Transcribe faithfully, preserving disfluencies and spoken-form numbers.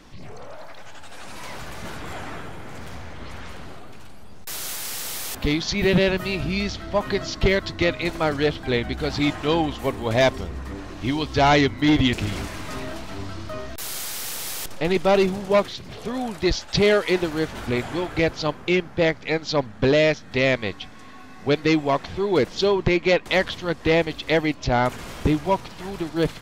Okay, you see that enemy? He's fucking scared to get in my rift plane because he knows what will happen. He will die immediately. Anybody who walks through this tear in the rift plane will get some impact and some blast damage when they walk through it. So they get extra damage every time they walk through the rift